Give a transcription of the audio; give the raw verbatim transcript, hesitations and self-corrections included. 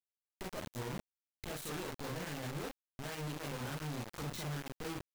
Theo số liệu của Ngân hàng Nhà nước, ngay những ngày đầu năm hai nghìn không trăm hai mươi tư,